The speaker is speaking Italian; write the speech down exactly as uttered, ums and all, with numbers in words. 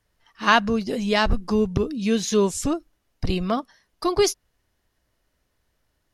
Abu Ya'qub Yusuf I conquistò